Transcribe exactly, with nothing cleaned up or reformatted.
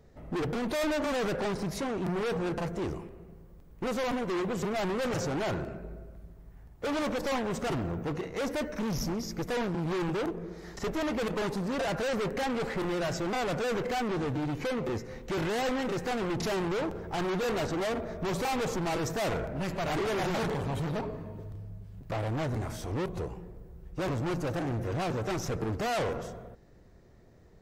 Mire, con todo el logro de reconstrucción inmediata del partido, no solamente del grupo, sino a nivel nacional. Eso es lo que estamos buscando, porque esta crisis que estamos viviendo se tiene que reconstruir a través del cambio generacional, a través del cambio de dirigentes que realmente están luchando a nivel nacional, mostrando su malestar. ¿No es para nivel nacional, no es cierto? Para nada en absoluto. Ya los muertos están enterrados, ya están sepultados.